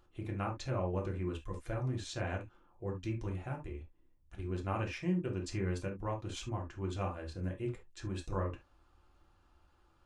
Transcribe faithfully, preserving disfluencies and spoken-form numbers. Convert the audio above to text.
He could not tell whether he was profoundly sad or deeply happy, but he was not ashamed of the tears that brought the smart to his eyes and the ache to his throat.